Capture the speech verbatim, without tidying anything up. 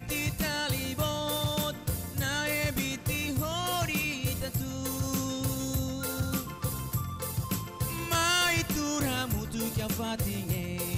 달리봇 나의 빛이 호리다수 mai tu ramu tu kya fatinge